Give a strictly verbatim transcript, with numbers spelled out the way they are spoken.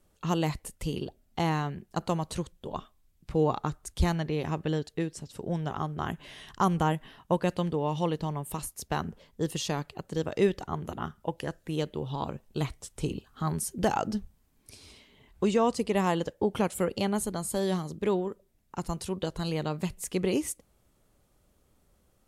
har lett till eh, att de har trott då på att Kennedy har blivit utsatt för onda andar, andar och att de då har hållit honom fastspänd i försök att driva ut andarna och att det då har lett till hans död. Och jag tycker det här är lite oklart, för å ena sidan säger hans bror att han trodde att han led av vätskebrist.